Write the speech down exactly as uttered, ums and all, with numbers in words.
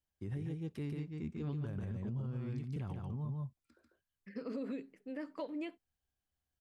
Chị thấy cái cái cái cái, cái vấn đề này nó cũng hơi nhức cái đầu đúng không? Ừ, nó cũng nhức